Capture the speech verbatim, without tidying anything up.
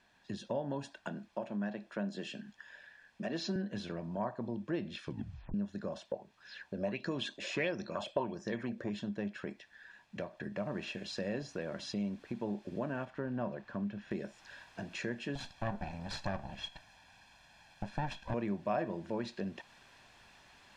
is almost an automatic transition. Medicine is a remarkable bridge for the preaching of the gospel. The medicos share the gospel with every patient they treat. Doctor Derbyshire says they are seeing people one after another come to faith, and churches are being established. The first audio Bible voiced in